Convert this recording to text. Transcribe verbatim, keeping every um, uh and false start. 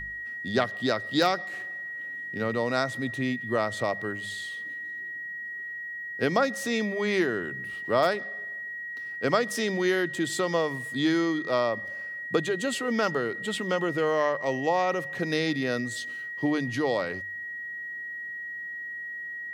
Yuck, yuck, yuck. You know, don't ask me to eat grasshoppers. It might seem weird, right? It might seem weird to some of you, uh, but j- just remember, just remember there are a lot of Canadians who enjoy